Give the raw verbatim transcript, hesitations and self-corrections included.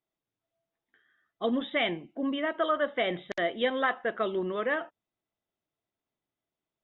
El mossèn, convidat a la defensa i en l'acte que l'honora.